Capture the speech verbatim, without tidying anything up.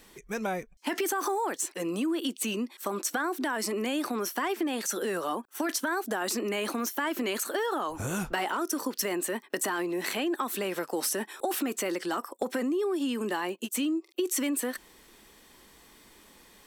Met mij. Heb je het al gehoord? Een nieuwe i tien van twaalfduizend negenhonderdvijfennegentig euro voor twaalfduizend negenhonderdvijfennegentig euro. Huh? Bij Autogroep Twente betaal je nu geen afleverkosten of metallic lak op een nieuwe Hyundai i tien, i twintig...